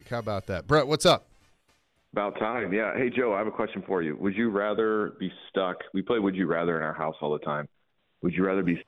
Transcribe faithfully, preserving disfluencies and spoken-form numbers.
How about that? Brett, what's up? About time, yeah. Hey, Joe, I have a question for you. Would you rather be stuck? We play Would You Rather in our house all the time. Would you rather be